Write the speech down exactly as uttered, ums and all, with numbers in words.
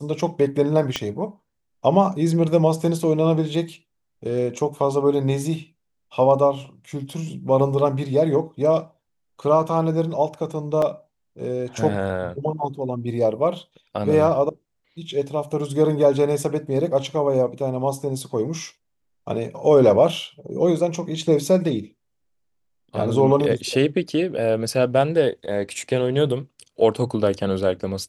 Aslında çok beklenilen bir şey bu. Ama İzmir'de masa tenisi oynanabilecek e, çok fazla böyle nezih, havadar, kültür barındıran bir yer yok. Ya kıraathanelerin alt katında e, çok He, duman altı olan bir yer var. Veya anladım. adam hiç etrafta rüzgarın geleceğini hesap etmeyerek açık havaya bir tane masa tenisi koymuş. Hani öyle var. O yüzden çok işlevsel değil. Yani Anladım. E, zorlanıyoruz. şey peki, e, mesela ben de e, küçükken oynuyordum. Ortaokuldayken özellikle masa